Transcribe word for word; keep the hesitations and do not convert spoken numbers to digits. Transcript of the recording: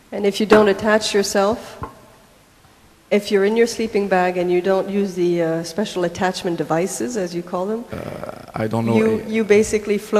And if you don't attach yourself, if you're in your sleeping bag and you don't use the uh, special attachment devices, as you call them, uh, I don't know. You, you basically float